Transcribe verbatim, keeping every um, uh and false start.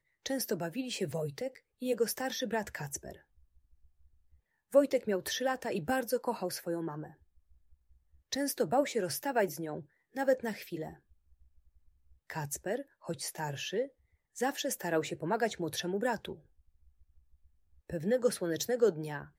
często bawili się Wojtek i jego starszy brat Kacper. Wojtek miał trzy lata i bardzo kochał swoją mamę. Często bał się rozstawać z nią, nawet na chwilę. Kacper, choć starszy, zawsze starał się pomagać młodszemu bratu. Pewnego słonecznego dnia,